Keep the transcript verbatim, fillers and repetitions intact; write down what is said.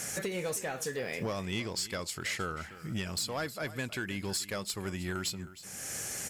what the Eagle Scouts are doing. Well, and the Eagle Scouts for sure. You know, so I've I've mentored Eagle Scouts over the years, and